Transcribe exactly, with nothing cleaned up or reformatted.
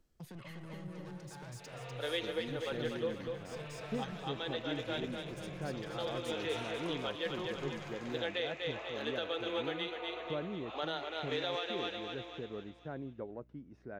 ప్రవేశపెట్టిన బడ్జెట్లో అమ్మాయిని బడ్జెట్ ఎందుకంటే దళిత బంధువు ఒకటి మన పేదవారి